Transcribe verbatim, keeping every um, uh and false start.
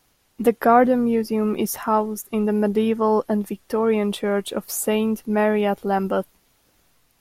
The Garden Museum is housed in the medieval and Victorian church of Saint Mary at Lambeth.